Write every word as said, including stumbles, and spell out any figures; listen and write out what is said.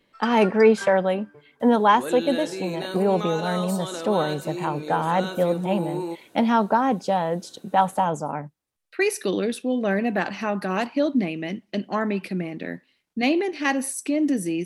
I agree, Shirley. In the last week of this unit, we will be learning the stories of how God healed Naaman and how God judged Belshazzar. Preschoolers will learn about how God healed Naaman, an army commander. Naaman had a skin disease